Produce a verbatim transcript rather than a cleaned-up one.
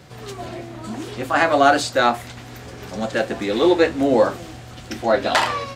If I have a lot of stuff, I want that to be a little bit more before I dump it.